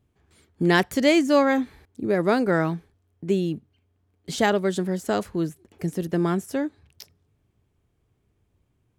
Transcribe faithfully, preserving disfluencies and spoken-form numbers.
Not today, Zora. You better run, girl. The shadow version of herself, who is considered the monster,